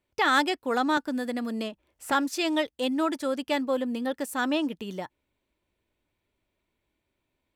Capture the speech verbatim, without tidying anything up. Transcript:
ആകെ കുളമാക്കുന്നതിന് മുന്നേ സംശയങ്ങൾ എന്നോട് ചോദിക്കാൻ പോലും നിങ്ങൾക്ക് സമയം കിട്ടിയില്ല.